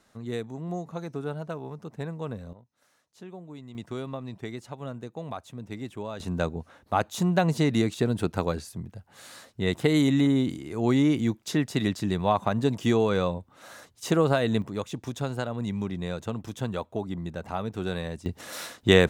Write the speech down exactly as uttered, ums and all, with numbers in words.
예, 묵묵하게 도전하다 보면 또 되는 거네요. 칠공구이 님이 도연맘님 되게 차분한데 꼭 맞추면 되게 좋아하신다고. 맞춘 당시의 리액션은 좋다고 하셨습니다. 예, 케이 일이오이 육칠칠일칠 님. 와, 완전 귀여워요. 칠오사일 님. 역시 부천 사람은 인물이네요. 저는 부천 역곡입니다. 다음에 도전해야지. 예,